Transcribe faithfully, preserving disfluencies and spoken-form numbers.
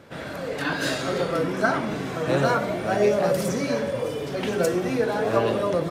Bây giờ đi giáp, đi giáp, đây là gì? Đây là gì? Đây là